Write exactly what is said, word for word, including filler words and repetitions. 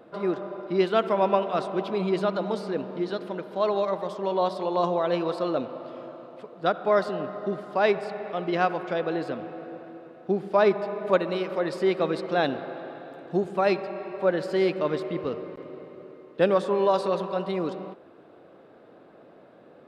He is not from among us, which means he is not a Muslim. He is not from the follower of Rasulullah sallallahu alaihi wasallam. That person who fights on behalf of tribalism, who fight for the, for the sake of his clan, who fight for the sake of his people. Then Rasulullah sallallahu alaihi wasallam continues,